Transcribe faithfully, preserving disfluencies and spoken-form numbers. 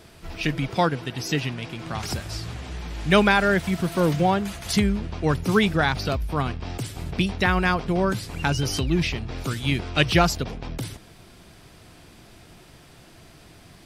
should be part of the decision-making process. No matter if you prefer one, two, or three graphs up front, Beatdown Outdoors has a solution for you. Adjustable,